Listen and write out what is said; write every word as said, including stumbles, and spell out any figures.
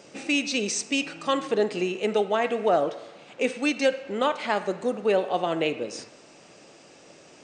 Fiji speak confidently in the wider world if we did not have the goodwill of our neighbors?